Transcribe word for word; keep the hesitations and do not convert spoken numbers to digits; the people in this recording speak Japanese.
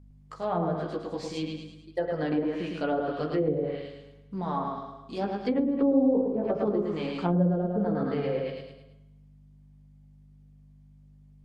か、まあ、ちょっと腰痛くなりやすいからとかで、まあ、やってると、やっぱそうですね、体が楽なので、